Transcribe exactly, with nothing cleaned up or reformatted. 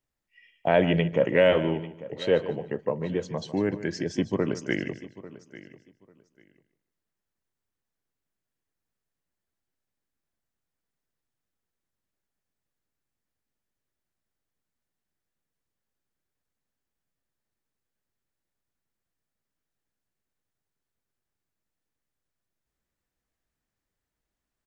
a alguien encargado, o sea, como que familias más fuertes y así por el estilo.